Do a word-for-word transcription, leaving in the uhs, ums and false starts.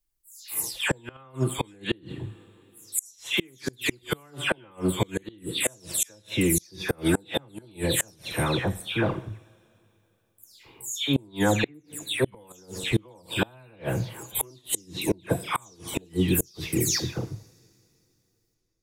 Sällan hålleri. Cirkusdirektören Fernand Hålleri älskar cirkusen, men ännu mer älskar han Estland. Inga-Britt är barnens privatlärare. Hon trivs inte alls med livet på cirkusen.